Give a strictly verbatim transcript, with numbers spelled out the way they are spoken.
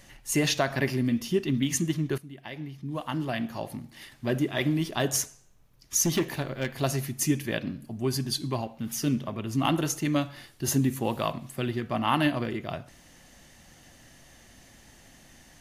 sehr stark reglementiert. Im Wesentlichen dürfen die eigentlich nur Anleihen kaufen, weil die eigentlich als sicher klassifiziert werden, obwohl sie das überhaupt nicht sind. Aber das ist ein anderes Thema, das sind die Vorgaben. Völlige Banane, aber egal.